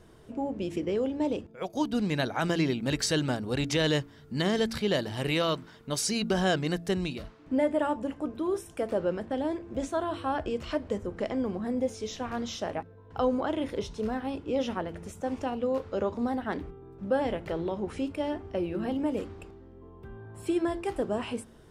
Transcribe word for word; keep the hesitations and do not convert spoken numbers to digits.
بفيديو الملك. عقود من العمل للملك سلمان ورجاله نالت خلالها الرياض نصيبها من التنمية. نادر عبد القدوس كتب مثلا: بصراحة يتحدث كأنه مهندس يشرح عن الشارع أو مؤرخ اجتماعي يجعلك تستمتع له رغما عنه. بارك الله فيك أيها الملك. فيما كتب حسين